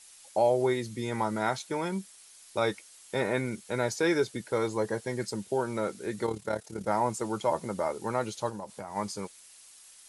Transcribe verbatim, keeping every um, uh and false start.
always be in my masculine, like and and and I say this because, like, I think it's important that it goes back to the balance that we're talking about. We're not just talking about balance and